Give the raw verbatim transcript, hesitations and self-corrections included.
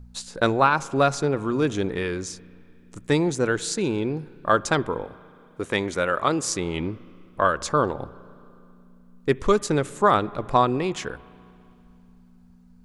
And last lesson of religion is, the things that are seen are temporal. The things that are unseen are eternal. It puts an affront upon nature.